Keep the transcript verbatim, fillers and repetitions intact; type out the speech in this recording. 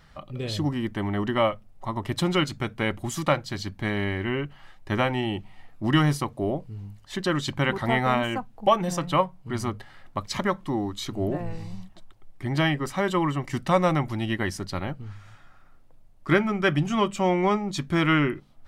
네. 시국이기 때문에 우리가 과거 개천절 집회 때 보수단체 집회를 대단히 우려했었고 음. 실제로 집회를 강행할 했었고, 뻔했었죠. 네. 그래서 막 차벽도 치고 네. 굉장히 그 사회적으로 좀 규탄하는 분위기가 있었잖아요. 음. 그랬는데 민주노총은 집회를